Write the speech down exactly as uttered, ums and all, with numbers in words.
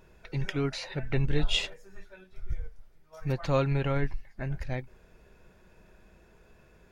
It includes Hebden Bridge, Methormelride and Crag.